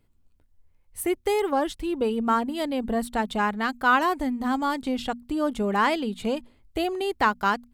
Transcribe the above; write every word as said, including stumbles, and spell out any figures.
સિત્તેર વર્ષથી બેઈમાની અને ભ્રષ્ટાચારના કાળા ધંધામાં જે શક્તિઓ જોડાયેલી છે, તેમની તાકાત